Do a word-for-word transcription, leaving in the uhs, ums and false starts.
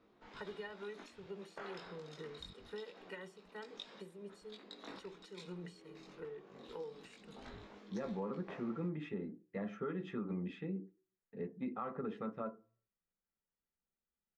Hadi gel böyle çılgın bir şey yapalım demiştik ve gerçekten bizim için çok çılgın bir şey böyle olmuştu. Ya bu arada çılgın bir şey. Yani şöyle çılgın bir şey. Evet, bir arkadaşına ta